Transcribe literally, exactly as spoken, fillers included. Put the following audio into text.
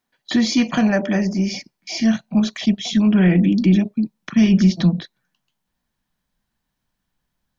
Ceux-ci prennent la place des circonscriptions de la ville déjà préexistantes.